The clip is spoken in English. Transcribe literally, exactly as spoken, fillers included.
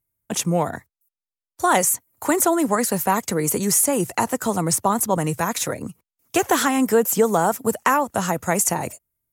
much more. Plus, Quince only works with factories that use safe, ethical, and responsible manufacturing. Get the high-end goods you'll love without the high price tag.